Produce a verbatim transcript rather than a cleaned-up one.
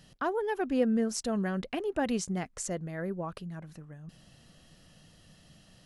"I will never be a millstone round anybody's neck," said Mary, walking out of the room.